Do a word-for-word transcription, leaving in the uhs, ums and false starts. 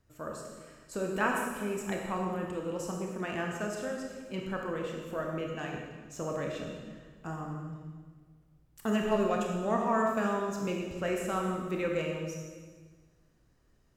first. So if that's the case, I probably want to do a little something for my ancestors in preparation for a midnight celebration. Um, and then probably watch more horror films, maybe play some video games.